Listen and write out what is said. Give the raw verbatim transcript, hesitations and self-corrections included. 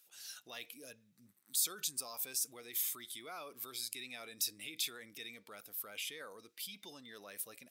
like a surgeon's office where they freak you out versus getting out into nature and getting a breath of fresh air, or the people in your life, like an